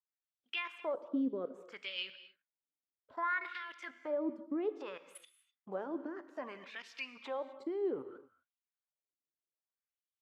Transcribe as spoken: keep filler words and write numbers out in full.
Guess what he wants to do? Plan how to build bridges. Well, that's an interesting job too.